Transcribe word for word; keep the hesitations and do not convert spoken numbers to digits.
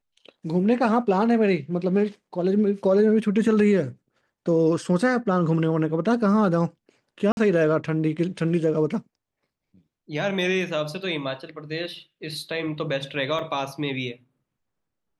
घूमने का हाँ प्लान है मेरी, मतलब मेरी कॉलेज में कॉलेज में भी छुट्टी चल रही है, तो सोचा है प्लान घूमने वूमने का। बता कहाँ आ जाऊँ, क्या सही रहेगा, ठंडी की ठंडी जगह बता। यार मेरे हिसाब से तो हिमाचल प्रदेश इस टाइम तो बेस्ट रहेगा और पास में भी है।